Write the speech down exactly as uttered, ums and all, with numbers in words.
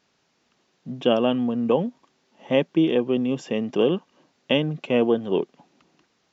Jalan Mendong Happy Avenue Central and Cavan Road